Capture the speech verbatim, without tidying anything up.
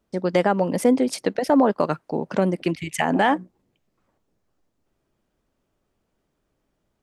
그리고 내가 먹는 샌드위치도 뺏어 먹을 것 같고 그런 느낌 들지 않아?